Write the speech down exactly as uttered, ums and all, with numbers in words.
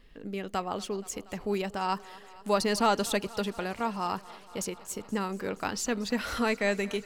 millä tavalla sulta sitten huijataan vuosien saatossakin tosi paljon rahaa, ja sitten sit nämä on kyllä myös semmoisia aika jotenkin